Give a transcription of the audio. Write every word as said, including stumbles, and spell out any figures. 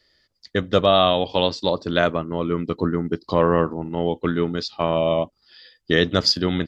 يبدأ بقى وخلاص لقط اللعبة ان هو اليوم ده كل يوم بيتكرر، وان هو كل يوم يصحى يعيد نفس اليوم من